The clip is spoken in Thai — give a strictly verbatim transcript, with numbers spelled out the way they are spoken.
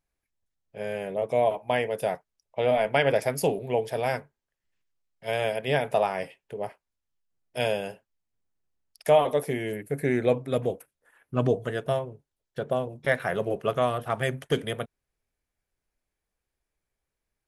เออแล้วก็ไหม้มาจากเขาเรียกว่าอะไรไหม้มาจากชั้นสูงลงชั้นล่างเอออันนี้อันตรายถูกปะเออก็ก็คือก็คือระระบบระบบมันจะต้องจะต้องแก้ไขระบบแล้วก็ทำให้ตึกเนี้ยมัน